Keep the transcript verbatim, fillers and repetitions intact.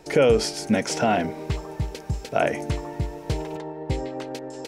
Coast next time. Bye.